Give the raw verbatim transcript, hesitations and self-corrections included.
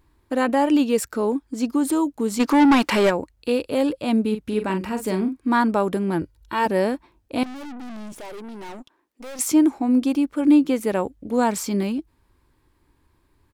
रादार लिगेजखौ जिगुजौ गुजिगु मायथाइयाव ए एल एम भि पि बान्थाजों मान बाउदोंमोन आरो एम एल बिनि जारिमिनाव देरसिन हमगिरिफोरनि गेजेराव गुवारसिनै।